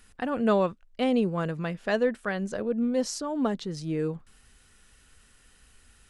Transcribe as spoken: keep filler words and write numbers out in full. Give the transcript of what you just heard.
I don't know of any one of my feathered friends I would miss so much as you."